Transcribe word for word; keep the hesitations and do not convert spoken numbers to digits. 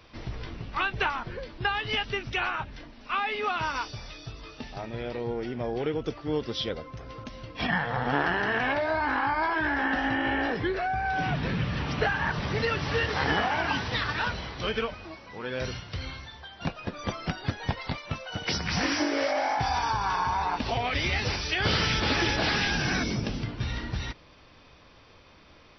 あんた何やってんすか。愛はあの野郎今俺ごと食おうとしやがった。どいてろ、俺がやる。